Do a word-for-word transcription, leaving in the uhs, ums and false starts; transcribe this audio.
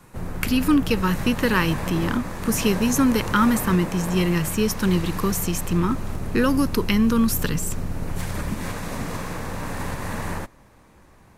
Κρύβουν και βαθύτερα αιτία που σχετίζονται άμεσα με τις διεργασίες στο νευρικό σύστημα λόγω του έντονου στρες.